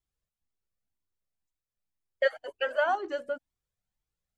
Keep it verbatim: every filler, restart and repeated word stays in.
¿Ya estás casado? ¿Ya estás?